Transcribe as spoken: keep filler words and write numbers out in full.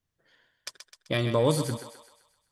يعني بوظت